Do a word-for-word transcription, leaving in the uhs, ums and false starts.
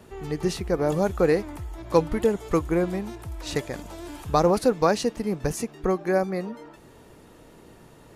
নির্দেশিকা ব্যবহার করে কম্পিউটার প্রোগ্রামিং শেখেন। বারো বছর বয়সে তিনি বেসিক প্রোগ্রামিং